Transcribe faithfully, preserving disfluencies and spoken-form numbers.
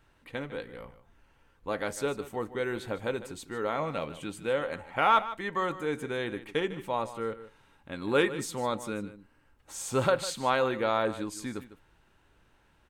Kennebago. Like I said, the fourth graders have headed to Spirit Island. I was just there. And happy birthday today to Caden Foster and Leighton Swanson. Such smiley guys. You'll see the